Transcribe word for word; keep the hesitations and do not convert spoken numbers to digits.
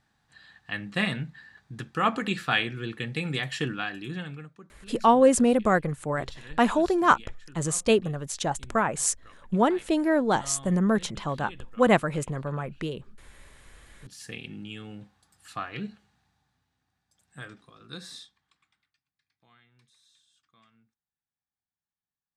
And then the property file will contain the actual values, and I'm going to put... He always made a bargain for it by holding up as a statement of its just price, one finger less than the merchant held up, whatever his number might be. Let's say new file. I'll call this